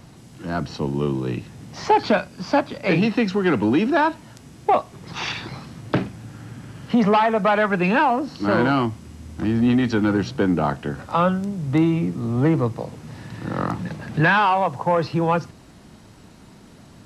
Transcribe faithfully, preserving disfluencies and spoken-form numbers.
Absolutely. Such a, such a... And he thinks we're going to believe that? Well, he's lied about everything else. So I know. He, he needs another spin doctor. Unbelievable. Yeah. Now, of course, he wants